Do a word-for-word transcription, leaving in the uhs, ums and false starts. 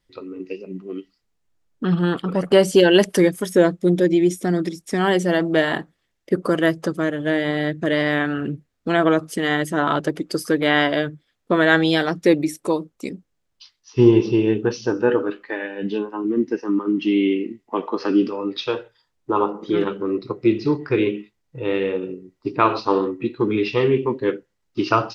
totalmente agli albumi. Mhm, perché sì, ho letto che forse dal punto di vista nutrizionale sarebbe più corretto fare, fare, mm, una colazione salata piuttosto che come la mia, latte e biscotti. Sì, sì, questo è vero perché generalmente se mangi qualcosa di dolce la mattina Mm. con troppi zuccheri eh, ti causa un picco glicemico che ti sazia